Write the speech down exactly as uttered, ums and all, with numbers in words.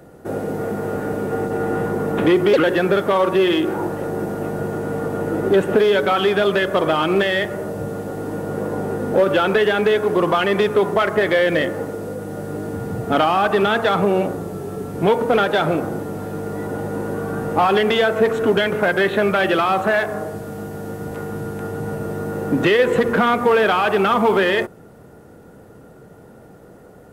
बीबी राजिंदर कौर जी इस्त्री अकाली दल के प्रधान ने, वो जाते जाते एक गुरबाणी की तुक पढ़ के गए ने, राज ना चाहूं मुक्त ना चाहूं। All India Sikh student federation का इजलास है। जे सिखां कोले राज ना होवे